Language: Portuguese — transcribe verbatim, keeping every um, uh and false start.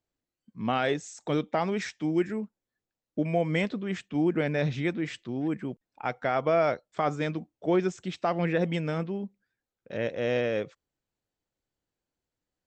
Mas quando tá no estúdio, o momento do estúdio, a energia do estúdio, acaba fazendo coisas que estavam germinando é, é,